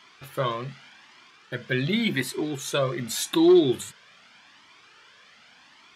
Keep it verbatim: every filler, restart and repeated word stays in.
phone. I believe it's also installed